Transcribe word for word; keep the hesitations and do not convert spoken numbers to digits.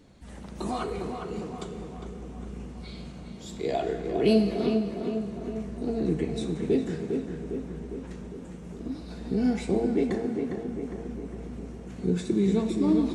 Come on, come on. Stay out of the ring. Oh, you're getting so big. You're so big. Used to be so small.